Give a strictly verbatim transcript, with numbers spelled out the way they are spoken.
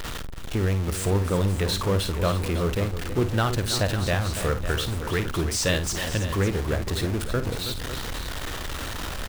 Hearing the foregoing discourse of Don Quixote would not have set him down for a person of great good sense and greater rectitude of purpose.